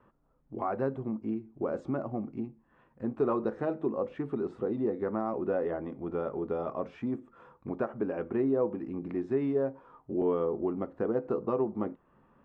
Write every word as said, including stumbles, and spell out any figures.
وعددهم ايه واسمائهم ايه. انت لو دخلتوا الارشيف الاسرائيلي يا جماعه، وده يعني وده وده ارشيف متاح بالعبريه وبالانجليزيه والمكتبات تقدروا بمج...